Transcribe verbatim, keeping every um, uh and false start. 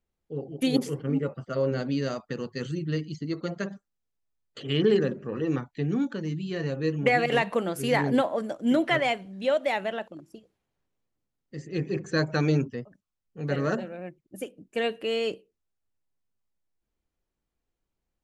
o, o- Sí, o su familia pasaba una vida pero terrible y se dio cuenta que él era el problema, que nunca debía de haber de haberla morido conocida. precisamente. No, no, nunca Exa- debió de haberla conocido. es- es- exactamente, Pero, ¿verdad? pero, sí, creo que